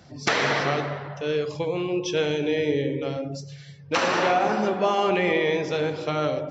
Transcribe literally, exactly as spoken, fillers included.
خط خون چنین است نگهبانی ز خط